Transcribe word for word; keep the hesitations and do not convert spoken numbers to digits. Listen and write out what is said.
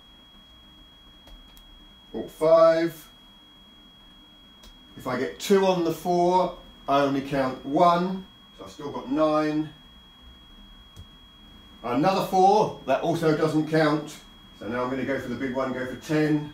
or five. If I get two on the four, I only count one, so I've still got nine. Another four, that also doesn't count. So now I'm going to go for the big one, go for ten.